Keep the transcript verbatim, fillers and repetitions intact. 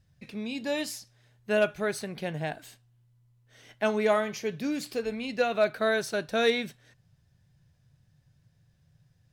midos that a person can have. And we are introduced to the midah of hakaras hatov